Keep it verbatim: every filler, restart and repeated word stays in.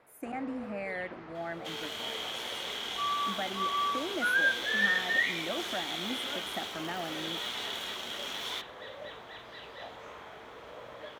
sandy-haired, warm, and gregarious. But he famously had no friends except for Melanie.